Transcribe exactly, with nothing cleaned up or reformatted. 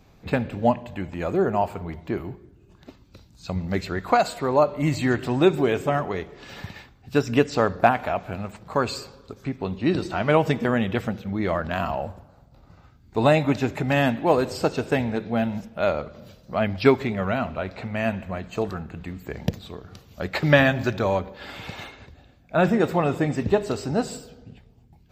We tend to want to do the other, and often we do. Someone makes a request, we're a lot easier to live with, aren't we? It just gets our back up, and of course, the people in Jesus' time, I don't think they're any different than we are now. The language of command, well, it's such a thing that when uh, I'm joking around, I command my children to do things, or I command the dog. And I think that's one of the things that gets us in this